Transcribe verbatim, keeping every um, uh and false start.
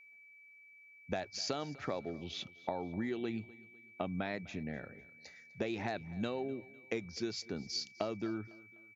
that some troubles are really imaginary. They have no existence other